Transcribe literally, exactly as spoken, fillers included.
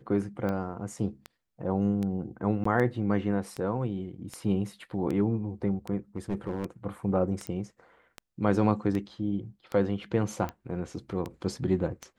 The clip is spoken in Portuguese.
coisa pra, assim, é um, é um mar de imaginação e, e ciência, tipo, eu não tenho conhe- conhecimento pro- aprofundado em ciência, mas é uma coisa que, que faz a gente pensar, né, nessas pro- possibilidades.